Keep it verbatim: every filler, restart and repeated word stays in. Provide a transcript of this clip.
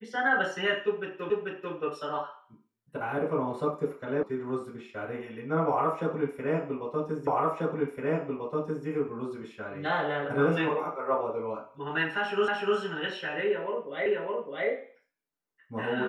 سنة بس هي التوب التوب التوب التوب بصراحة. أنت عارف أنا وثقت في كلامك الرز بالشعرية، لإن أنا ما باعرفش آكل الفراخ بالبطاطس دي ما باعرفش آكل الفراخ بالبطاطس دي غير بالرز بالشعرية، لا لا لا أنا ما لازم ما أروح أجربها دلوقتي. ما هو ما ينفعش رز ما ينفعش رز من غير شعرية برضه، أيوه برضه أيوه. ما هو